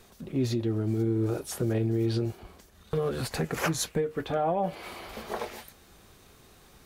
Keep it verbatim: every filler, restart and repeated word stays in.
easy to remove. That's the main reason. And I'll just take a piece of paper towel.